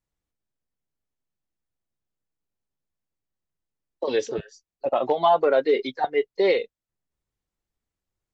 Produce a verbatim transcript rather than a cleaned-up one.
そうです、そうです。だから、ごま油で炒めて、